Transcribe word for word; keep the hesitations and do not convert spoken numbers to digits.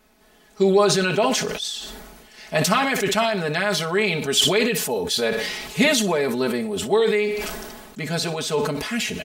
who was an adulteress. And time after time, the Nazarene persuaded folks that his way of living was worthy because it was so compassionate.